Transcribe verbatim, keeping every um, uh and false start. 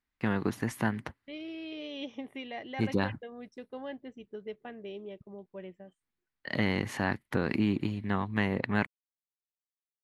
que me gustes tanto. Sí, sí, la, la Y ya, recuerdo mucho como antecitos de pandemia, como por esas. exacto, y, y no, me, me